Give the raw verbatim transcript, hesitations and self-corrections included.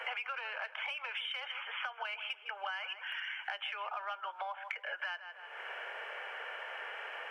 Have you got a, a team of chefs somewhere hidden away at your Arundel Mosque that